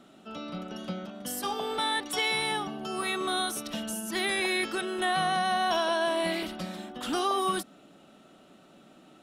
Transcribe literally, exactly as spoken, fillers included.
So my dear, we must say goodnight. Close